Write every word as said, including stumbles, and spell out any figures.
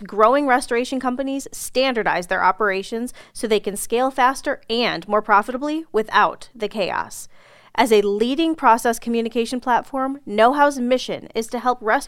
growing restoration companies standardize their operations so they can scale faster and more profitably without the chaos. As a leading process communication platform, KnowHow's mission is to help restoration